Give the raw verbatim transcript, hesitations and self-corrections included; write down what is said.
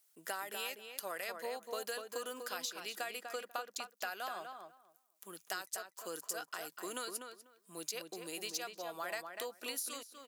गाडयेक थोडे भोव बदल करून खाशेली गाडी करपाक चिंत्तालो हांव, पूण ताचो खर्च आयकूनच म्हजे उमेदीच्या बोमाड्याक तोपली सूय.